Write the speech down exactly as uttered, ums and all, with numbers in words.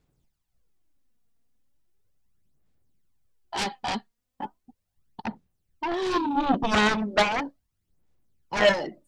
Yani ben evet.